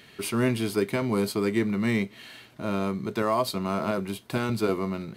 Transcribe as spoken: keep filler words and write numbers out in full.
syringes they come with, so they give them to me. Uh, but they're awesome. I, I have just tons of them, and